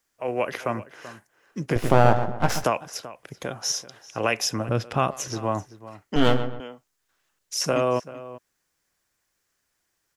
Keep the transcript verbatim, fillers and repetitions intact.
I'll watch from before I stopped because I like some of those parts as well. Yeah. So